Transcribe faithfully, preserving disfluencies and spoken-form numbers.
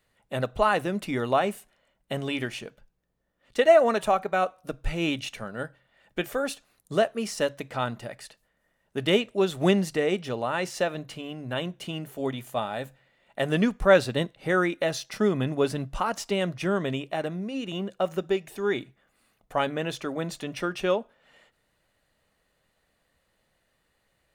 and apply them to your life and leadership. Today I want to talk about the page turner, but first let me set the context. The date was Wednesday, July seventeenth, nineteen forty-five, and the new president, Harry S. Truman, was in Potsdam, Germany at a meeting of the Big Three. Prime Minister Winston Churchill,